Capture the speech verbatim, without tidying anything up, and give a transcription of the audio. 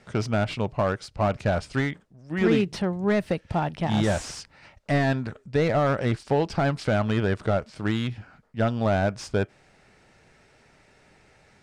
America's National Parks podcast. Three really Three terrific podcasts. Yes. And they are a full-time family. They've got three young lads that